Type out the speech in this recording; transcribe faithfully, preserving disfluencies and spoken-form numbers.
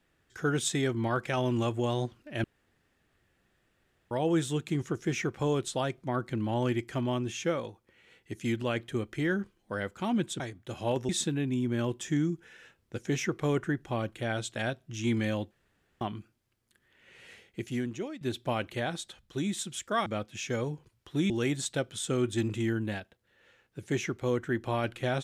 courtesy of Mark Allen Lovewell. And we're always looking for Fisher poets like Mark and Molly to come on the show. If you'd like to appear or have comments, to haul the send an email to the Fisher Poetry Podcast at gmail dot com. If you enjoyed this podcast, please subscribe about the show. Please latest episodes into your net. The Fisher Poetry Podcast